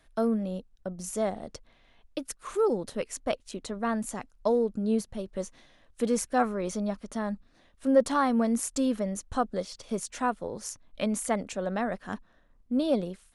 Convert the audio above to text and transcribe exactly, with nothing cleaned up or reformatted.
only absurd. It's cruel to expect you to ransack old newspapers for discoveries in Yucatan from the time when Stevens published his travels in Central America, nearly